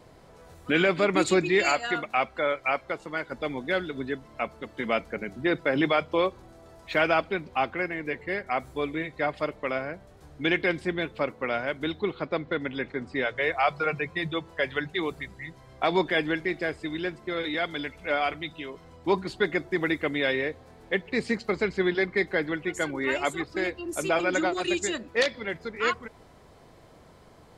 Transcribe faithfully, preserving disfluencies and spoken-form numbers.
नीलोफर मसूद जी, आपके आपका आपका समय खत्म हो गया, मुझे आप अपनी बात करने दीजिए। पहली बात तो शायद आपने आंकड़े नहीं देखे, आप बोल रही हैं क्या फर्क पड़ा है, मिलिटेंसी में फर्क पड़ा है, बिल्कुल खत्म पे मिलिटेंसी आ गई। आप जरा देखिए जो कैजुअलिटी होती थी, अब वो कैजुअलिटी चाहे सिविलियंस की हो या मिलिट्री आर्मी की हो, वो किस पे कितनी बड़ी कमी आई है। छियासी परसेंट सिविलियन की कैजुअलिटी कम हुई है। आप इससे अंदाजा लगा सकते हैं। एक मिनट सुनिए, एक मिनट